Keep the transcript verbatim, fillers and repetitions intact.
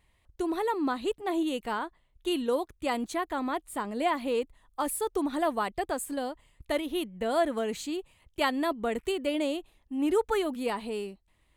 तुम्हाला माहीत नाहीये का की लोक त्यांच्या कामात चांगले आहेत असं तुम्हाला वाटत असलं तरीही दरवर्षी त्यांना बढती देणे निरुपयोगी आहे?